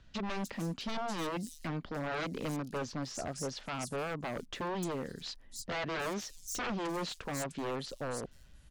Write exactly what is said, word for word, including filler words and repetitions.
Benjamin continued employed in the business of his father about two years, that is, till he was twelve years old.